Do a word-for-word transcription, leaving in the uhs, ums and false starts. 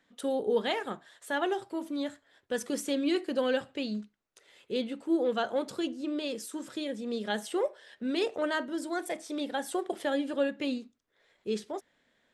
taux horaire, ça va leur convenir parce que c'est mieux que dans leur pays. Et du coup, on va, entre guillemets, souffrir d'immigration, mais on a besoin de cette immigration pour faire vivre le pays. Et je pense